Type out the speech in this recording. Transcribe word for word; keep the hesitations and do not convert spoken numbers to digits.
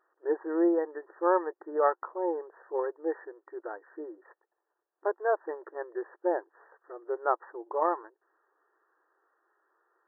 Misery and infirmity are claims for admission to thy feast, but nothing can dispense from the nuptial garment.